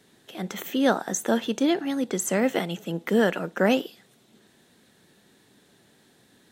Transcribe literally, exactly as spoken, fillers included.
began to feel as though he didn't really deserve anything good or great.